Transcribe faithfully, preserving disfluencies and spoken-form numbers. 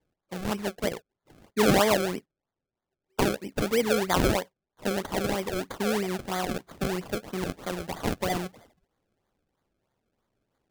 And we look at, you know, I mean, we did lose out in the timeline that we clearly found that twenty six hundred started to help them